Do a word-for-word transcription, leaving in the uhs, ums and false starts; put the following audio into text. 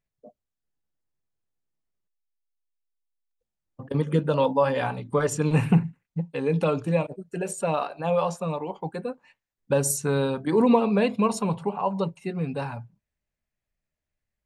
جميل جدا والله، يعني كويس ان اللي انت قلت لي. انا كنت لسه ناوي اصلا اروح وكده، بس آه، بيقولوا م- ميت مرسى مطروح افضل كتير من دهب.